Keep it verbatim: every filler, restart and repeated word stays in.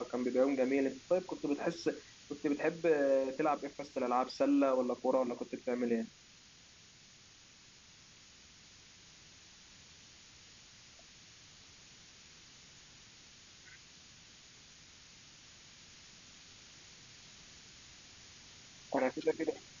كان بيبقى يوم جميل. انت طيب كنت بتحس كنت بتحب تلعب ايه في وسط الالعاب؟ سله ولا كوره ولا كنت بتعمل ايه؟ انا كده كده